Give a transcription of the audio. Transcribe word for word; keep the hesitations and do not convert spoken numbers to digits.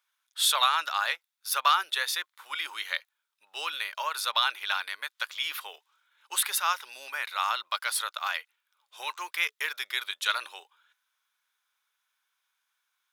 سڑاند آئے، زبان جیسے پھولی ہوئی ہے، بولنے اور زبان ہلانے میں تکلیف ہو، اس کے ساتھ منہ میں رال بکثرت آئے، ہونٹوں کے ارد گرد جلن ہو،